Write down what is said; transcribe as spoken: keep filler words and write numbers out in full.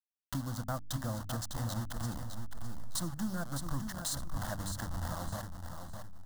He was about to go just as you did. So do not reproach yourself for having driven her away.